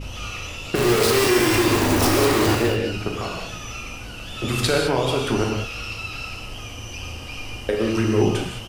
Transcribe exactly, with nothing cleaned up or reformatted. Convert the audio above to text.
Du fortalte mig også, at du havde en remote.